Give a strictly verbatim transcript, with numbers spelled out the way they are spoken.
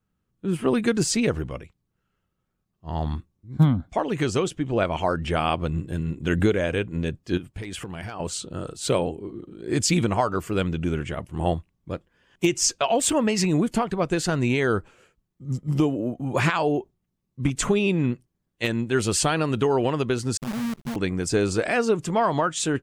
It was really good to see everybody. Um, hmm. Partly because those people have a hard job and, and they're good at it, and it, it pays for my house. Uh, so it's even harder for them to do their job from home. But it's also amazing, and we've talked about this on the air, the how between, and there's a sign on the door of one of the business building that says, as of tomorrow, March